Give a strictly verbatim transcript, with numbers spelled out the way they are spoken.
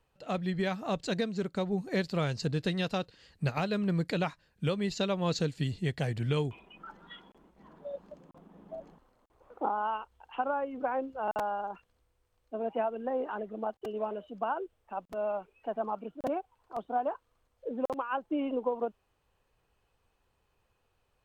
ኣብ ሊብያ ኣብ ጸገም ዝርከቡ ኤርትራውያን ስደተኛታት ንዓለም ንምቅላሕ ሎሚ ሰላማዊ ሰልፊ የካይዱ ኣለው። ሕራይ ኢብራሂም ንብረት ያብለይ ኣነ ግርማት ሊባኖስ ይባል ካብ ከተማ ብሪስቤን ኣውስትራልያ እዚ መዓልቲ ንጎብሮ